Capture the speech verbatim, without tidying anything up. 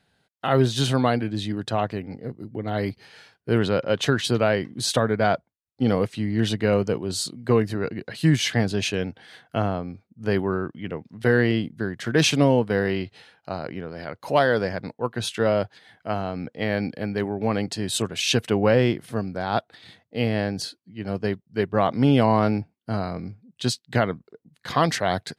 I was just reminded as you were talking, when I, there was a, a church that I started at, you know, a few years ago that was going through a, a huge transition. Um, they were, you know, very, very traditional, very, uh, you know, they had a choir, they had an orchestra, um, and, and they were wanting to sort of shift away from that. And, you know, they, they brought me on, um, just kind of contract